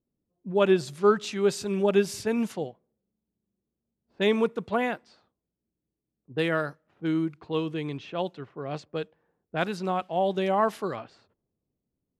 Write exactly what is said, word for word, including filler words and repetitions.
what is virtuous and what is sinful. Same with the plants. They are food, clothing, and shelter for us, but that is not all they are for us.